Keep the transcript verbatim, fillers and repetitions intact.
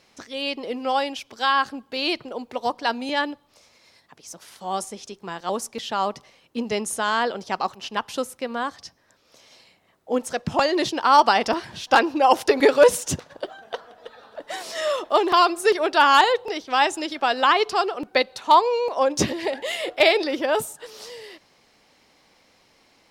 reden, in neuen Sprachen beten und proklamieren. Habe ich so vorsichtig mal rausgeschaut in den Saal und ich habe auch einen Schnappschuss gemacht. Unsere polnischen Arbeiter standen auf dem Gerüst und haben sich unterhalten, ich weiß nicht, über Leitern und Beton und Ähnliches.